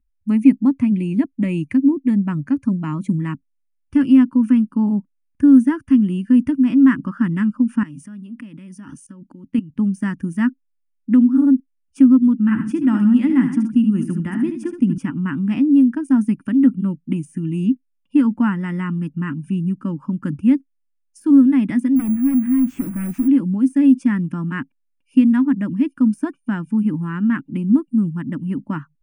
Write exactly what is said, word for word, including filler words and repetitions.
với việc bot thanh lý lấp đầy các nút đơn bằng các thông báo trùng lặp. Theo Iakovenko, thư rác thanh lý gây tắc nghẽn mạng có khả năng không phải do những kẻ đe dọa xấu cố tình tung ra thư rác. Đúng hơn, trường hợp một mạng chết đói nghĩa là trong khi người dùng đã biết trước tình trạng mạng nghẽn nhưng các giao dịch vẫn được nộp để xử lý, hiệu quả là làm nghẹt mạng vì nhu cầu không cần thiết. Xu hướng này đã dẫn đến hơn hai triệu gói dữ liệu mỗi giây tràn vào mạng, khiến nó hoạt động hết công suất và vô hiệu hóa mạng đến mức ngừng hoạt động hiệu quả.